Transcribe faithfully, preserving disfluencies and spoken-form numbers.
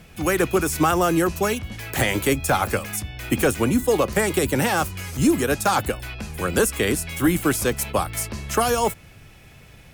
Way to put a smile on your plate? Pancake tacos. Because when you fold a pancake in half, you get a taco. Or in this case, three for six bucks. Try all